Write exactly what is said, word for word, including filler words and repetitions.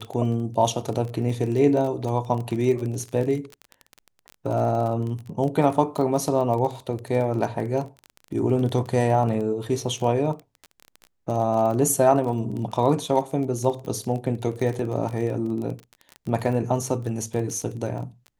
تكون بعشرة آلاف جنيه في الليلة، وده رقم كبير بالنسبة لي. فممكن أفكر مثلا أروح تركيا ولا حاجة. بيقولوا إن تركيا يعني رخيصة شوية. فلسه يعني ما ما قررتش أروح فين بالظبط، بس ممكن تركيا تبقى هي ال- المكان الأنسب بالنسبة لي الصيف ده يعني.